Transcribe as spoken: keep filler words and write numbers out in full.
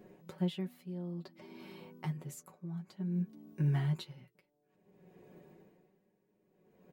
pleasure field and this quantum magic.